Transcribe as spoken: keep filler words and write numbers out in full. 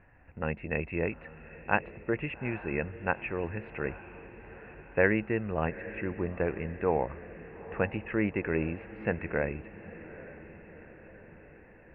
nineteen eighty-eight, at the British Museum, Natural History. Very dim light through window indoor, twenty-three degrees centigrade.